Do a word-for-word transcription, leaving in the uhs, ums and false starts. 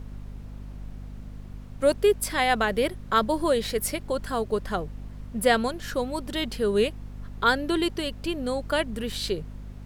প্রতীচ্ছায়াবাদের আবহ এসেছে কোথাও কোথাও, যেমন সমুদ্রে ঢেউয়ে আন্দোলিত একটি নৌকার দৃশ্যে